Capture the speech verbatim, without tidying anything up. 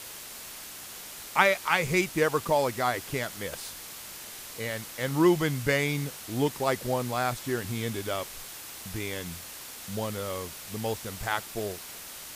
I I hate to ever call a guy a can't miss. And and Ruben Bain looked like one last year, and he ended up being one of the most impactful